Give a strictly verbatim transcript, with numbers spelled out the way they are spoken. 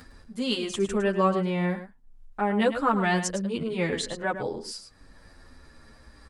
These, retorted Laudonnière, are no comrades of mutineers and rebels.